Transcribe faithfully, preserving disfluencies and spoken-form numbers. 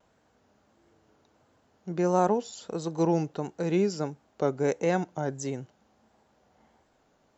белорус с грунтом ризом пгм один